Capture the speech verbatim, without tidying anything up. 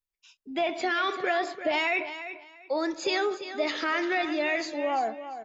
The town prospered until the Hundred Years' War.